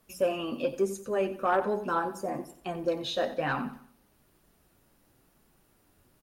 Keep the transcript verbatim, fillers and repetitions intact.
saying it displayed garbled nonsense and then shut down.